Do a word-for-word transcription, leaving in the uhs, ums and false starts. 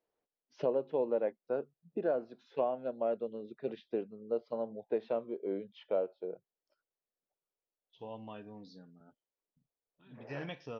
Salata olarak da birazcık soğan ve maydanozu karıştırdığında sana muhteşem bir öğün çıkartıyor. Soğan maydanoz yanına. Bir denemek lazım.